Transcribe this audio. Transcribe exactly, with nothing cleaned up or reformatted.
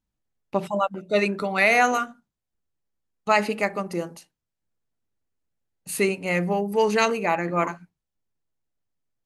para falar um bocadinho com ela. Vai ficar contente. Sim, é, vou, vou já ligar agora.